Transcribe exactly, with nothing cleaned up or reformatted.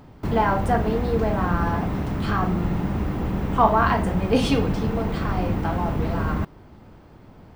แล้วจะไม่มีเวลาทำเพราะว่าอาจจะไม่ได้อยู่ที่เมืองไทยตลอดเวลา